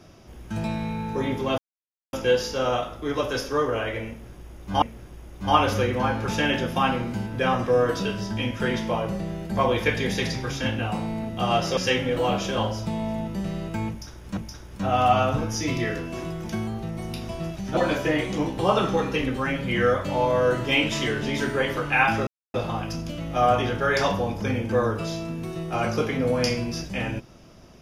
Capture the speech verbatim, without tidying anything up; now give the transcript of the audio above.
where you've left this, uh, we've left this throw rag, and honestly, my percentage of finding down birds has increased by probably fifty or sixty percent now, uh, so it saved me a lot of shells. Uh, let's see here. Important thing, another important thing to bring here are game shears. These are great for after the hunt. Uh, these are very helpful in cleaning birds, uh, clipping the wings, and